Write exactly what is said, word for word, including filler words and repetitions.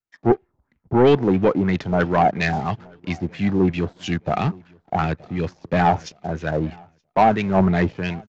Broadly, what you need to know right now is if you leave your super uh, to your spouse as a binding nomination